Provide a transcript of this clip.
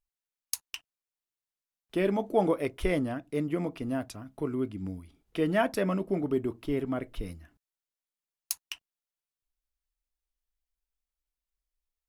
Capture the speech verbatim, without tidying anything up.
Ker mokwongo e Kenya en Jomo Kenyatta koluwe gi Moi. Kenyatta ema nokwongo bedo ker mar Kenya.